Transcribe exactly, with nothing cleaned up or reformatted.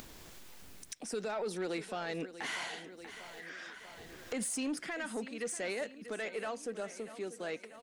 So that was really fun. Was really fun, really fun. It seems kind of hokey to say it, but it also also feels like